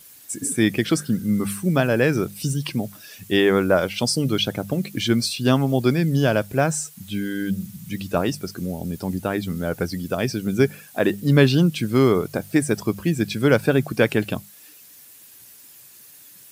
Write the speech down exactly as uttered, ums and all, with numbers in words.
c'est, c'est quelque chose qui me fout mal à l'aise physiquement. Et euh, la chanson de Chaka Ponk, je me suis à un moment donné mis à la place du, du guitariste, parce que bon, en étant guitariste, je me mets à la place du guitariste et je me disais, allez, imagine, tu veux, t'as fait cette reprise et tu veux la faire écouter à quelqu'un.